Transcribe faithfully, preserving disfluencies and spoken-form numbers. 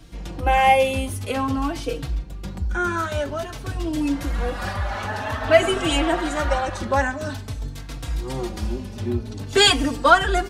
mas eu não achei. Ai, agora foi muito bom. Mas enfim, eu já fiz a vela aqui, bora lá. Oh, meu Deus. Pedro, bora levar